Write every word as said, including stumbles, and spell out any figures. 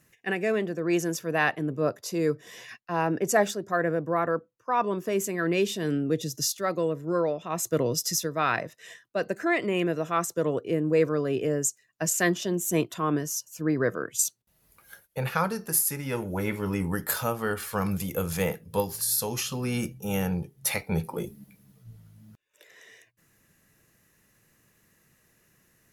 And I go into the reasons for that in the book too. Um, it's actually part of a broader problem facing our nation, which is the struggle of rural hospitals to survive. But the current name of the hospital in Waverly is Ascension Saint Thomas Three Rivers. And how did the city of Waverly recover from the event, both socially and technically?